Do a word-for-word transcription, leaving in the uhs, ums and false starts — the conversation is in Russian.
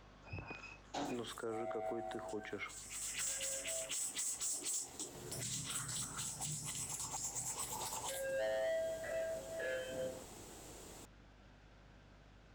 Ну скажи, какой ты хочешь.